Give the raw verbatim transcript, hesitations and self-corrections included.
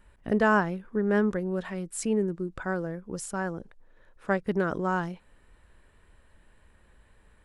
And I, remembering what I had seen in the blue parlor, was silent, for I could not lie.